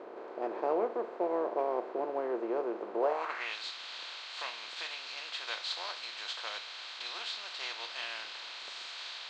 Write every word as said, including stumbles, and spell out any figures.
And however far off one way or the other the blade is from fitting into that slot you just cut, you loosen the table and